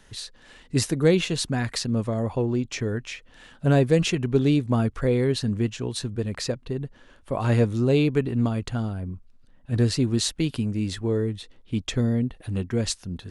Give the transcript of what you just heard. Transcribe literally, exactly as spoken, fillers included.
is the gracious maxim of our Holy Church, and I venture to believe my prayers and vigils have been accepted, for I have labored in my time." And as he was speaking these words, he turned and addressed them to